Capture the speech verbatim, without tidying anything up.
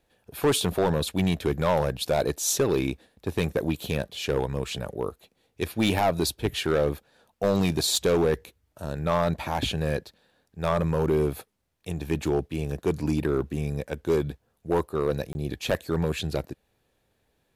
First and foremost, we need to acknowledge that it's silly to think that we can't show emotion at work. If we have this picture of only the stoic, uh, non-passionate, non-emotive individual being a good leader, being a good worker, and that you need to check your emotions at the